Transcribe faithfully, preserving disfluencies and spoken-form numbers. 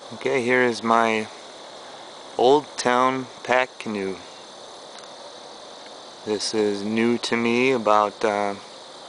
Okay, here is my Old Town pack canoe. This is new to me, about uh,